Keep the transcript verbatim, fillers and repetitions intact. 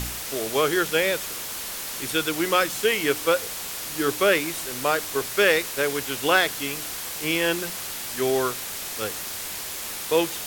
Well, here's the answer. He said that we might see your face and might perfect that which is lacking in your faith. Folks,